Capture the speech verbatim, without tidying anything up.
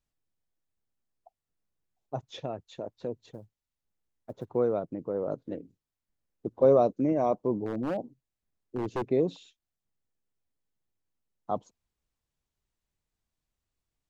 अच्छा अच्छा अच्छा अच्छा। अच्छा कोई बात नहीं, कोई बात नहीं। तो कोई बात नहीं, आप घूमो ऋषिकेश। आप